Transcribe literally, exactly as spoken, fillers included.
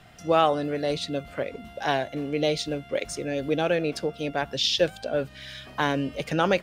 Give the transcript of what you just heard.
well in relation of uh, in relation of BRICS. You know, we're not only talking about the shift of um, economic